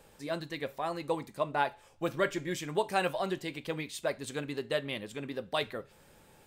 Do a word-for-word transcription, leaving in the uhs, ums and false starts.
The Undertaker finally going to come back with retribution. And what kind of Undertaker can we expect? Is it going to be the dead man? Is it going to be the biker?